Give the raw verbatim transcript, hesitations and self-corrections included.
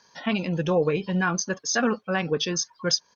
hanging in the doorway announced that several languages were